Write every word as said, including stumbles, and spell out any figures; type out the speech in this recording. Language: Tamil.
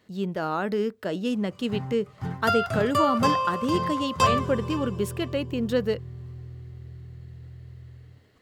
இந்த ஆடு கையை நக்கிவிட்டு, அதைக் கழுவாமல் அதே கையைப் பயன்படுத்தி ஒரு பிஸ்கட்டை தின்றது.